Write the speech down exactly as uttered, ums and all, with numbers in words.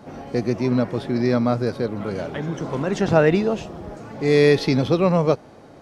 el que tiene una posibilidad más de hacer un regalo. ¿Hay muchos comercios adheridos? Eh, sí, nosotros nos